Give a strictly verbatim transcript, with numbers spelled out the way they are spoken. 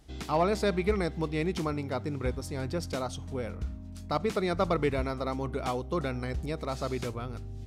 Awalnya saya pikir night mode-nya ini cuma ningkatin brightness-nya aja secara software. Tapi ternyata perbedaan antara mode auto dan night-nya terasa beda banget.